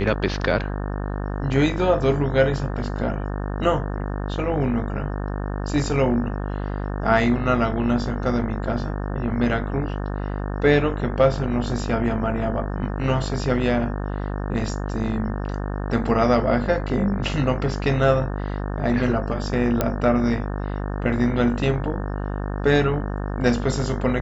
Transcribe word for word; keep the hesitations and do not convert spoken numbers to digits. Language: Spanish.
ir a pescar? Yo he ido a dos lugares a pescar. No, solo uno creo. Sí, solo uno. Hay una laguna cerca de mi casa, allá en Veracruz. Pero ¿qué pasa? No sé si había marea baja, no sé si había este temporada baja, que no pesqué nada. Ahí me la pasé la tarde perdiendo el tiempo. Pero después se supone